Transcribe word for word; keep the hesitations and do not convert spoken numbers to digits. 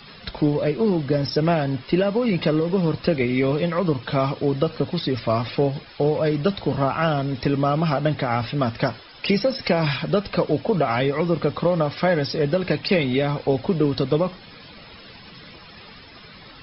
ku ay u hoggaansamaan tilaabooyinka looga hortagayo in cudurka uu dadka ku sii faafo oo ay dadku raacaan tilmaamaha dhanka caafimaadka. kiisaska dadka uu ku dhacay cudurka coronavirus ee dalka Kenya oo ku dhow toddoba